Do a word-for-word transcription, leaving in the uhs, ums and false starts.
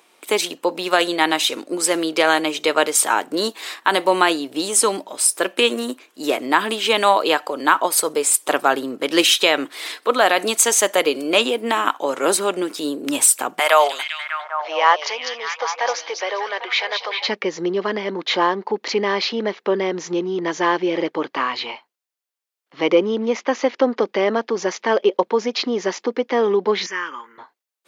kteří pobývají na našem území déle než devadesát dní anebo mají vízum o strpění, je nahlíženo jako na osoby s trvalým bydlištěm. Podle radnice se tedy nejedná o rozhodnutí města Beroun. Vyjádření místostarosty Berouna Dušana Tomča ke zmiňovanému článku přinášíme v plném znění na závěr reportáže. Vedení města se v tomto tématu zastal i opoziční zastupitel Luboš Zálom.